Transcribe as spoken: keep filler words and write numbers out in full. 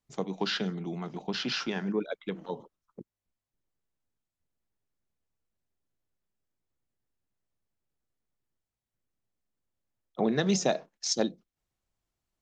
فبيخشوا يعملوه، ما بيخشش يعملوا الاكل بتاعه. او النبي سأل, سأل